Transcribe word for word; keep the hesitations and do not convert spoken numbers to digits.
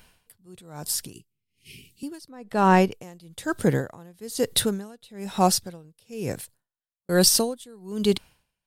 Budorovsky. He was my guide and interpreter on a visit to a military hospital in Kiev, where a soldier wounded